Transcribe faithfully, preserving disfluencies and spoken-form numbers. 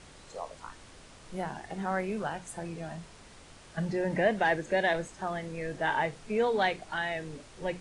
do all the time. Yeah, and how are you, Lex? How are you doing? I'm doing good. Vibe is good. I was telling you that I feel like I'm like